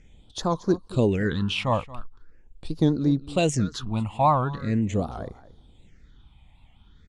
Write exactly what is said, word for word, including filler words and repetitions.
chocolate color and sharp, piquantly pleasant when hard and dry.